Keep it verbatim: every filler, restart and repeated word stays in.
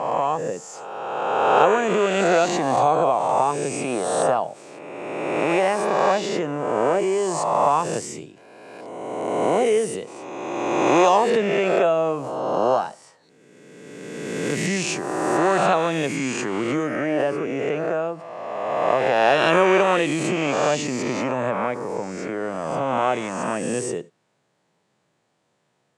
Good. I want to do an introduction and talk about prophecy itself. We can ask the question, what is prophecy? What is it? We often think of what? The future. Foretelling the future. Would you agree that's what you think of? Okay, I know we don't want to do too many questions because you don't have microphones here and our home audience might miss it.